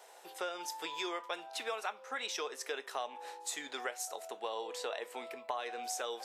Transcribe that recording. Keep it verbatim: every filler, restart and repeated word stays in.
firms for Europe, and to be honest, I'm pretty sure it's going to come to the rest of the world so everyone can buy themselves